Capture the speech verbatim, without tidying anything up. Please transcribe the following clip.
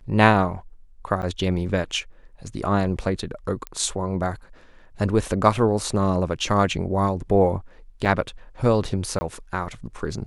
"Now," cries Jemmy Vetch, as the iron-plated oak swung back, and with the guttural snarl of a charging wild boar, Gabbett hurled himself out of the prison.